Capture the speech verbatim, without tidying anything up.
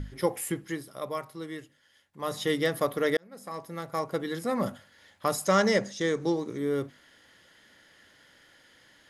Çok sürpriz, abartılı bir şey gel fatura gelmez, altından kalkabiliriz ama hastane şey bu